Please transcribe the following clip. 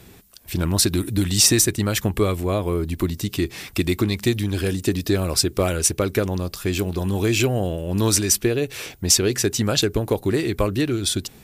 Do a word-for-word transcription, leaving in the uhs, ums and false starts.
Finalement, c'est de, de lisser cette image qu'on peut avoir euh, du politique et, qui est déconnectée d'une réalité du terrain. Alors, c'est pas, c'est pas le cas dans notre région, dans nos régions, on, on ose l'espérer, mais c'est vrai que cette image, elle peut encore couler, et par le biais de ce